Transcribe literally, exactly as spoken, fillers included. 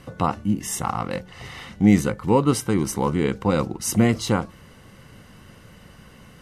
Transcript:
pa i Save. Nizak vodostaj uslovio je pojavu smeća